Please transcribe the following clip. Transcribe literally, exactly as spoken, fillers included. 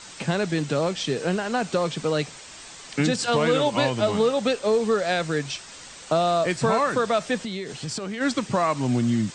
kind of been dog shit. Or not, not dog shit, but like in just a little bit, a money. little bit over average uh, it's for, hard. for about fifty years. So here's the problem when you